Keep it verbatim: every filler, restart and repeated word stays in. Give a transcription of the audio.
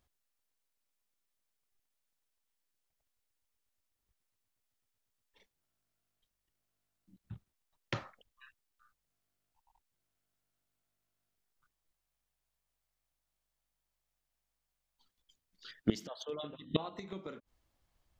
Mi sta solo antipatico perché